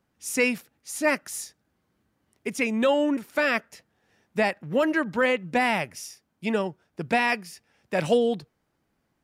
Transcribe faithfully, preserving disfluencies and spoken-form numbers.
safe sex. It's a known fact that Wonder Bread bags, you know, the bags that hold